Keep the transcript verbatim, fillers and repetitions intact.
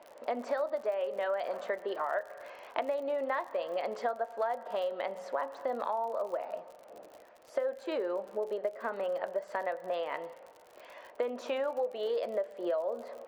until the day Noah entered the ark, and they knew nothing until the flood came and swept them all away. So too will be the coming of the Son of Man. Then two will be in the field,